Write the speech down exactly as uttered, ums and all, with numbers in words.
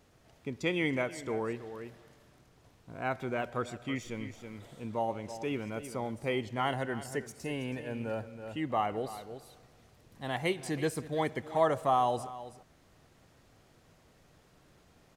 Continuing that story, after that persecution involving Stephen, that's on page nine hundred sixteen in the Pew Bibles. And I hate to disappoint the Cardophiles